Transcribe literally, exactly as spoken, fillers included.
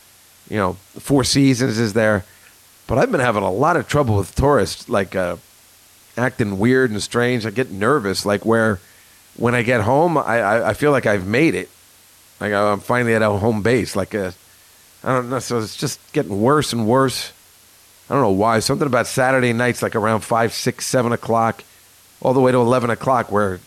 you know, Four Seasons is there. But I've been having a lot of trouble with tourists, like uh, acting weird and strange. I get nervous, like where when I get home, I, I, I feel like I've made it. Like I'm finally at a home base. Like a, I don't know. So it's just getting worse and worse. I don't know why. Something about Saturday nights, like around five, six, seven o'clock, all the way to eleven o'clock, where